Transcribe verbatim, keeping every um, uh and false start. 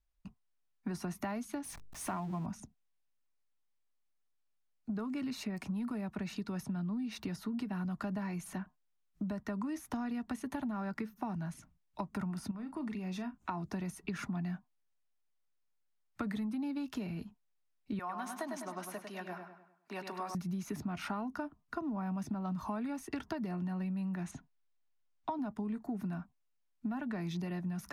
Visos teisės saugomos. Daugelis šioje knygoje aprašytų asmenų iš tiesų gyveno kadaise, bet tegu istorija pasitarnauja kaip fonas, o pirmus smuiku griežia autorės išmonė. Pagrindiniai veikėjai: Jonas Stanislovas Sapiega, Lietuvos didysis maršalka, kamuojamas melancholijos ir todėl nelaimingas. Ona Pauliukūvna, merga iš Derevnios